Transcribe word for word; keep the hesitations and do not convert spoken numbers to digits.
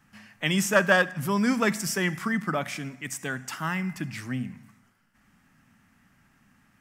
And he said that Villeneuve likes to say in pre-production, it's their time to dream.